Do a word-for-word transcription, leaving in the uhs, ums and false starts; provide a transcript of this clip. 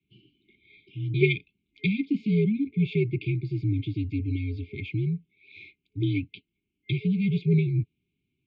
Uh, but yeah, I have to say, I don't appreciate the campus as much as I did when I was a freshman. Like, I feel like I just went out and